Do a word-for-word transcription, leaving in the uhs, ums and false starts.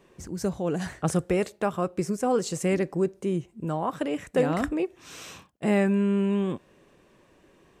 rausholen. Also Berta kann etwas rausholen, das ist eine sehr gute Nachricht, denke ja. ich. Ähm,